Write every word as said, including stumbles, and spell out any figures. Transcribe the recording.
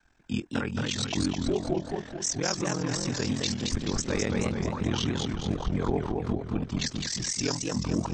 и трагическую эпоху, связанную с титаническим противостоянием двух режимов, двух миров, двух политических систем, двух